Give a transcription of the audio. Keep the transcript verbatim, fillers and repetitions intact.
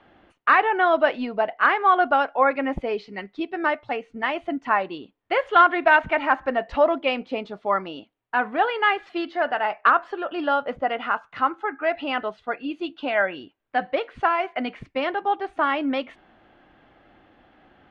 I don't know about you, but I'm all about organization and keeping my place nice and tidy. This laundry basket has been a total game changer for me. A really nice feature that I absolutely love is that it has comfort grip handles for easy carry. The big size and expandable design makes